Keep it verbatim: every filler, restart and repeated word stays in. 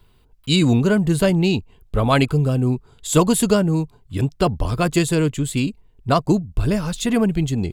ఈ ఉంగరం డిజైన్ని ప్రామాణికంగానూ, సొగసుగానూ ఎంత బాగా చేసారో చూసి నాకు భలే ఆశ్చర్యమనిపించింది.